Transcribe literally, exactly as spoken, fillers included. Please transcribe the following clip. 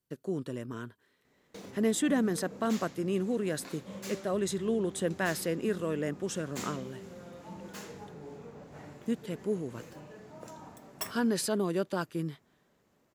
kuuntelemaan. Hänen sydämensä pampatti niin hurjasti, että olisi luullut sen päässeen irroilleen puseron alle. Nyt he puhuvat. Hannes sanoo jotakin,